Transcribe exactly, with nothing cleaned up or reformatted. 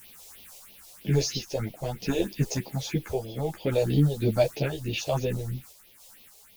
Le système pointé était conçu pour rompre la ligne de bataille des chars ennemis.